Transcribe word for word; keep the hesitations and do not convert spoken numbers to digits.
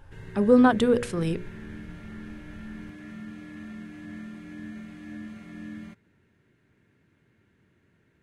I will not do it, Philippe.